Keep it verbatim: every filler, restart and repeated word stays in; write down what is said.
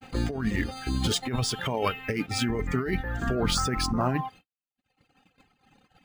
for you. Just give us a call at eight zero three, four six nine,